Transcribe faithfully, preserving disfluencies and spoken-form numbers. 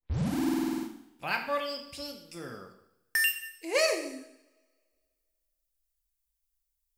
Rubbery pig.